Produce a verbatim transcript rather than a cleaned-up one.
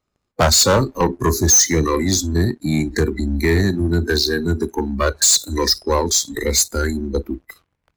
Passà al professionalisme i intervingué en una desena de combats en els quals restà imbatut.